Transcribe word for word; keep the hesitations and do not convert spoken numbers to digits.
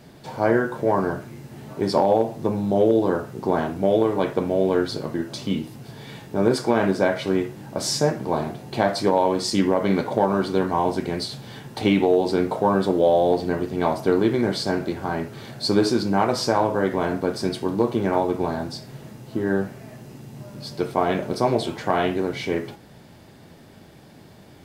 entire corner is all the molar gland. Molar like the molars of your teeth. Now this gland is actually a scent gland. Cats you'll always see rubbing the corners of their mouths against tables and corners of walls and everything else. They're leaving their scent behind. So this is not a salivary gland, but since we're looking at all the glands, here it's defined, it's almost a triangular shaped